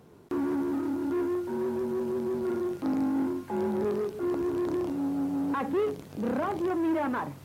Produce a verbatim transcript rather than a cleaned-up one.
Aquí, Radio Miramar.